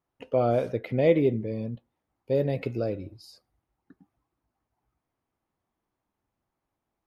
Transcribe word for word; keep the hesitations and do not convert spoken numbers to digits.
by the Canadian band Barenaked Ladies.